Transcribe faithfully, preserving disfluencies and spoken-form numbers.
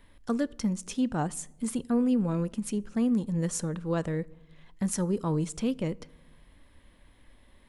A Lipton's T-Bus is the only one we can see plainly in this sort of weather, and so we always take it.